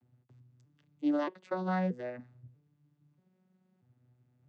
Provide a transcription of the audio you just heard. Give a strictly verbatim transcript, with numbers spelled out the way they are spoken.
Electrolyzer.